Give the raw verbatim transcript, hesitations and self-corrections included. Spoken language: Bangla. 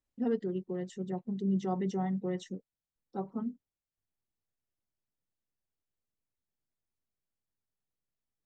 কিভাবে তৈরি করেছো যখন তুমি জবে জয়েন করেছো তখন?